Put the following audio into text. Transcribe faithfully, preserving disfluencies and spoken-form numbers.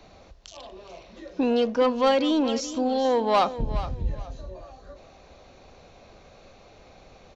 Не говори ни слова.